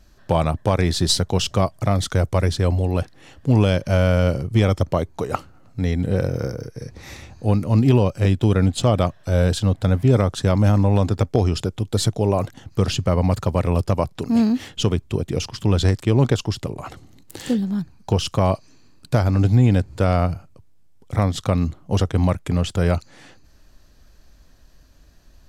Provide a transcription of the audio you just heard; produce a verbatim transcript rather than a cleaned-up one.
vapaana Pariisissa, koska Ranska ja Pariisi on mulle, mulle äh, vieraita paikkoja, niin äh, on, on ilo, ei Tuure, nyt saada äh, sinut tänne vieraaksi, ja mehän ollaan tätä pohjustettu tässä, kun ollaan pörssipäivän matkan varrella tavattu, niin mm-hmm. sovittu, että joskus tulee se hetki, jolloin keskustellaan. Kyllä vaan. Koska tämähän on nyt niin, että Ranskan osakemarkkinoista ja